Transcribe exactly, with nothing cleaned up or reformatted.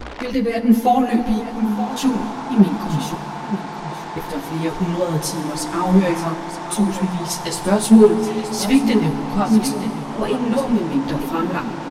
vil det være den foreløbige tur i min kommission. Efter flere hundrede timers afhøringer, tusindvis af spørgsmål, svigtende hukommelse og enorme mængder fremgang